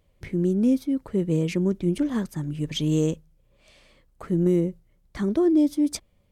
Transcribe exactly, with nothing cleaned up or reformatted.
Pumi nezu kwewe rimu dunjul haqzam yubri. Kumu tangdo nezu